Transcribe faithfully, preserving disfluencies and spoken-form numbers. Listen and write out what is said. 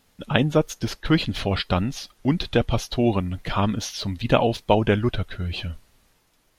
Einsatz des Kirchenvorstands und der Pastoren kam es zum Wiederaufbau der Lutherkirche.